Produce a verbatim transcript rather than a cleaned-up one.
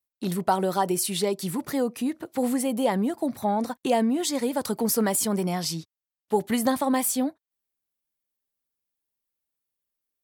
Il vous parlera des sujets qui vous préoccupent pour vous aider à mieux comprendre et à mieux gérer votre consommation d'énergie. Pour plus d'informations,